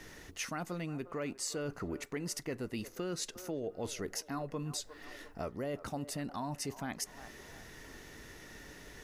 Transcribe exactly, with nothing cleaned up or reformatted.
Travelling the Great Circle, which brings together the first four Osrix albums, uh, rare content, artifacts.